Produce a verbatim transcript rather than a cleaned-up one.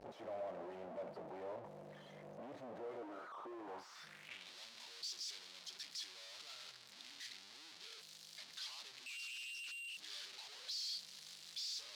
since you don't want to reinvent the wheel, you can go to their course. Let's say they went to T two R. You can move it and copy it. You're at a course. So